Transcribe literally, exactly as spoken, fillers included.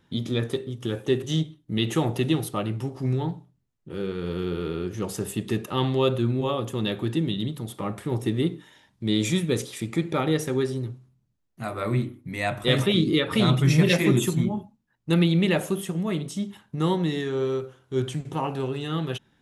Il te l'a peut- il te l'a peut-être dit, mais tu vois, en T D, on se parlait beaucoup moins. Euh, genre, ça fait peut-être un mois, deux mois, tu vois, on est à côté, mais limite, on se parle plus en T D. Mais juste parce qu'il fait que de parler à sa voisine. Ah bah oui, mais Et après, après, il, c'est et après c'est un il, peu il met la cherché faute sur aussi. moi. Non, mais il met la faute sur moi. Il me dit, non, mais euh, euh, tu me parles de rien, machin.